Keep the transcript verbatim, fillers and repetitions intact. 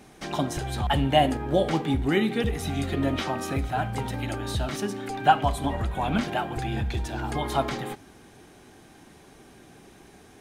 concepts are. And then what would be really good is if you can then translate that into A W S services. But that part's not a requirement, but that would be a good to have. What type of different